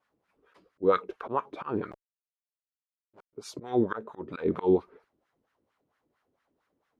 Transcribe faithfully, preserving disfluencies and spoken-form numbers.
worked part-time at a small record label